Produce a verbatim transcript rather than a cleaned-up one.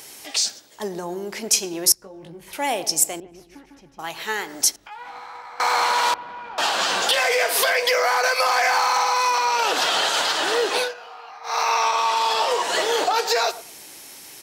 A long, continuous golden thread is then extracted by hand. Get your finger out of my arm! No! I just...